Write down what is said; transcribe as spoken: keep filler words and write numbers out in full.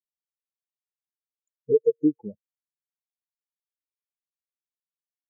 Это тыква.